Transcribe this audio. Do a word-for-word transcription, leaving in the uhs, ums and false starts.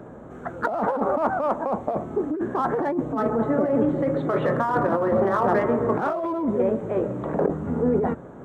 Flight two eighty-six for Chicago is now ready for gate eight.